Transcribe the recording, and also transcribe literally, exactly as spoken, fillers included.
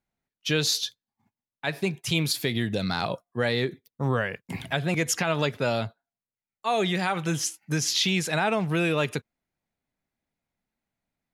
just, I think teams figured them out, right? Right. I think it's kind of like the, oh, you have this this cheese, and I don't really like to